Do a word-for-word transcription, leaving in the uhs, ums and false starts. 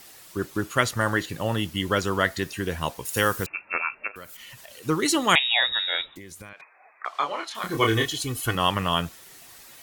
Re- repressed memories can only be resurrected through the help of therapists. The reason why is that I want to talk about an interesting phenomenon